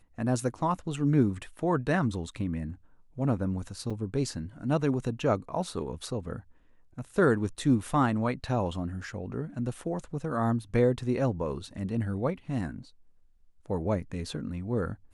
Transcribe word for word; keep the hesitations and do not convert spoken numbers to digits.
And as the cloth was removed, four damsels came in, one of them with a silver basin, another with a jug also of silver, a third with two fine white towels on her shoulder, and the fourth with her arms bared to the elbows, and in her white hands, for white they certainly were,